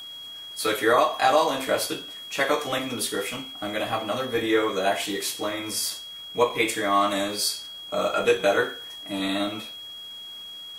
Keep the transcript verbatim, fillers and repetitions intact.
So if you're all, at all interested, check out the link in the description. I'm going to have another video that actually explains what Patreon is uh, a bit better, and